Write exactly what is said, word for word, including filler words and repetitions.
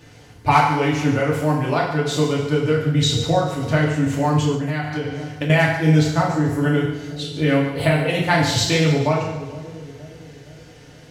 population of better formed electorates so that uh, there can be support for the types of reforms that we're going to have to enact in this country if we're going to, you know, have any kind of sustainable budget.